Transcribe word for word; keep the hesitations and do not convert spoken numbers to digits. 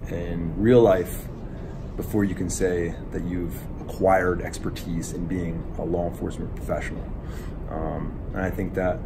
in real life before you can say that you've acquired expertise in being a law enforcement professional. Um, and I think that